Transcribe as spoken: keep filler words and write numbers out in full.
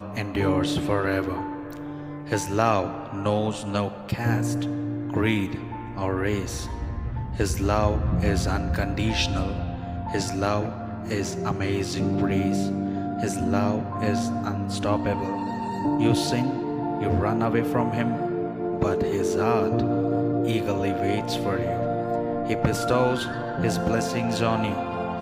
endures forever. His love knows no caste, creed, or race. His love is unconditional. His love is amazing grace. His love is unstoppable. You sin, you run away from Him, but His heart eagerly waits for you. He bestows His blessings on you.